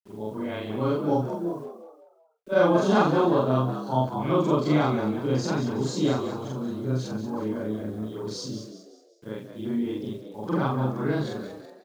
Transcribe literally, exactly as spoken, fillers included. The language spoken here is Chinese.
我不愿意，我我不不，对，我只想跟我的好朋友做这样的一个像游戏一样的说的一个承诺，一个一个一个游戏，对，一个约定，我不想跟我不认识的人。